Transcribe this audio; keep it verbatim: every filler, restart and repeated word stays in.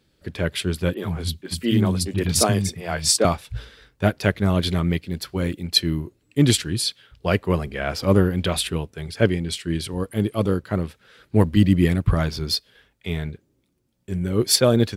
architectures that, you know, is, is feeding all this new data science and A I stuff. That technology is now making its way into industries like oil and gas, other industrial things, heavy industries, or any other kind of more B two B enterprises. And in those selling it to